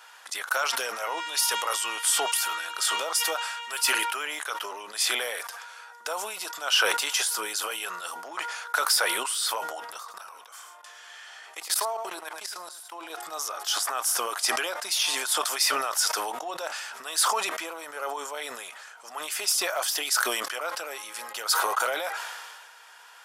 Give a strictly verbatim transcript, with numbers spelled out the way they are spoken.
где каждая народность образует собственное государство на территории, которую населяет. Да выйдет наше Отечество из военных бурь, как союз свободных народов. Эти слова были написаны сто лет назад, шестнадцатого октября тысяча девятьсот восемнадцатого года, на исходе Первой мировой войны, в манифесте австрийского императора и венгерского короля